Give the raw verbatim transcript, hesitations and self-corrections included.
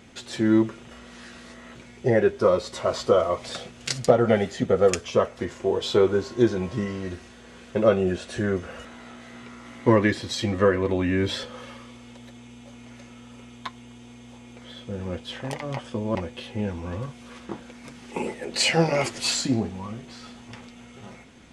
tube, and it does test out better than any tube I've ever checked before. So this is indeed an unused tube, or at least it's seen very little use. So I'm going to turn off the light on the camera and turn off the ceiling lights.